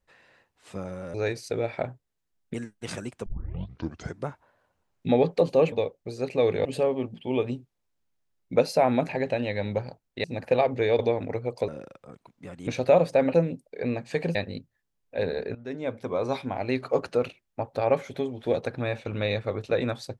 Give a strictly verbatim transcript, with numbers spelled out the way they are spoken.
فايه زي السباحة. اللي يخليك طب انت بتحبها؟ ما بطلتهاش بقى بالذات لو رياضة بسبب البطولة دي، بس عملت حاجة تانية جنبها، يعني انك تلعب رياضة مرهقة يعني. مش هتعرف تعمل مثلاً انك فكرة يعني آه، الدنيا بتبقى زحمة عليك اكتر، ما بتعرفش تظبط وقتك مية في المية، فبتلاقي نفسك